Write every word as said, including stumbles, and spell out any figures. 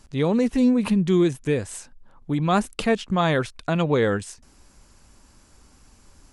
The only thing we can do is this. We must catch Myers unawares.